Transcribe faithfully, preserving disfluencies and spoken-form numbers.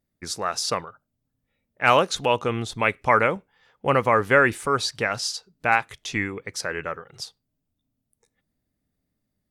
last summer. Alex welcomes Mike Pardo, one of our very first guests, back to Excited Utterance.